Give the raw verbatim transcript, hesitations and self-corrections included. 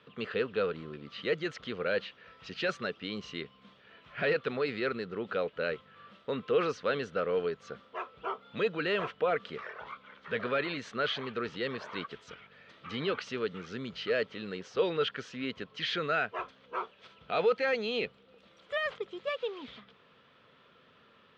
Михаил Гаврилович, я детский врач, сейчас на пенсии. А это мой верный друг Алтай. Он тоже с вами здоровается. Мы гуляем в парке. Договорились с нашими друзьями встретиться. Денек сегодня замечательный, солнышко светит, тишина. А вот и они. Здравствуйте, дядя Миша.